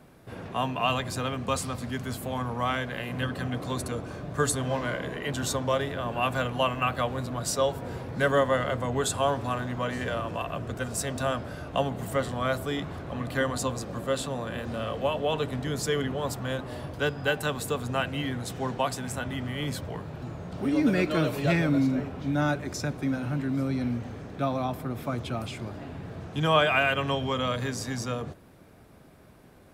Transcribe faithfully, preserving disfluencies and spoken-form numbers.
Um, I, like I said, I've been blessed enough to get this far in a ride. I ain't never come too close to personally want to injure somebody. Um, I've had a lot of knockout wins myself. Never have I, have I wished harm upon anybody. Um, I, but then at the same time, I'm a professional athlete. I'm going to carry myself as a professional. And uh, Waldo can do and say what he wants, man. That that type of stuff is not needed in the sport of boxing. It's not needed in any sport. What do you make of him not accepting that one hundred million dollar offer to fight Joshua? You know, I I don't know what uh, his his. Uh,